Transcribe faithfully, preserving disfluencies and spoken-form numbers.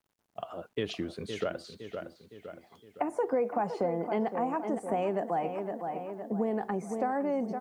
uh, issues and stress. And stress, and stress. That's a great question. And I have to say that, like, when I started